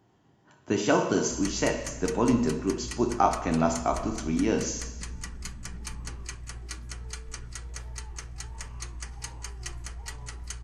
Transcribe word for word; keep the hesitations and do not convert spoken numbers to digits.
The shelters which sets the volunteer groups put up can last up to three years.